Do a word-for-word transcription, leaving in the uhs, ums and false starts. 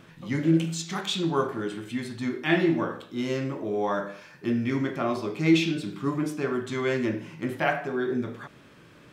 Union construction workers refused to do any work in or in new McDonald's locations, improvements they were doing, and in fact they were in the